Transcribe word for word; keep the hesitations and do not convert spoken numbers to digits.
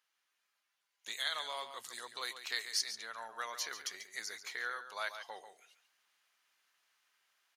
The analog of the oblate case in general relativity is a Kerr black hole.